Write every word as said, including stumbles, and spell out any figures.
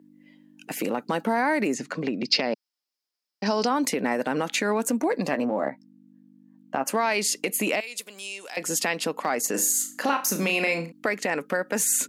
I feel like my priorities have completely changed. I hold on to now that I'm not sure what's important anymore. That's right, it's the age of a new existential crisis. Collapse of meaning, breakdown of purpose.